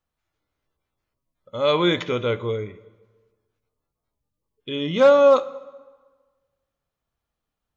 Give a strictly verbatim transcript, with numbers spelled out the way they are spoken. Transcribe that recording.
А вы кто такой? Я...